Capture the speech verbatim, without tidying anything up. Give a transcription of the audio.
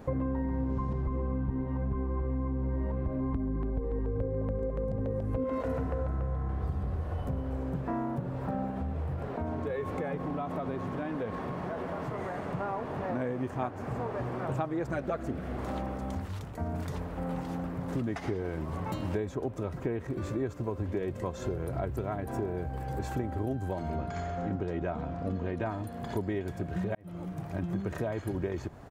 Even kijken, hoe laat gaat deze trein weg? Ja, die gaat zo weg. Nou, nee. Nee, die gaat... Zo weg. Nou. Dan gaan we eerst naar het dak toe. Toen ik uh, deze opdracht kreeg, is het eerste wat ik deed was uh, uiteraard uh, eens flink rondwandelen in Breda. Om Breda proberen te begrijpen en te begrijpen hoe deze